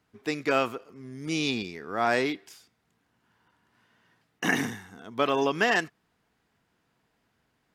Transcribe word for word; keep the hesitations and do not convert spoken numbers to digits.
think of me, right? But a lament